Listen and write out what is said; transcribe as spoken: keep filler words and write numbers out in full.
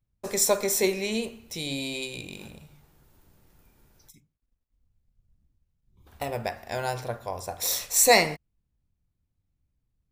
Che so che sei lì, ti... Eh vabbè, è un'altra cosa. Senti,